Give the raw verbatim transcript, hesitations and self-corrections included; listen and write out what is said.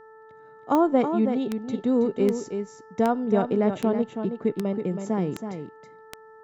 All that All you that need you to do is dump your electronic equipment inside.